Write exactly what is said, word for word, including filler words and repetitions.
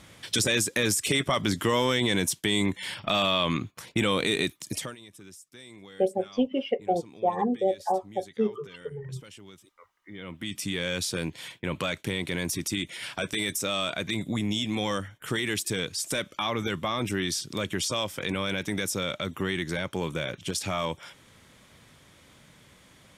just as as K-pop is growing and it's being, um, you know, it, it's turning into this thing where it's now, you know, some of the biggest music out there, especially with, you know, B T S and, you know, Blackpink and N C T. I think it's, uh, I think we need more creators to step out of their boundaries like yourself, you know, and I think that's a, a great example of that, just how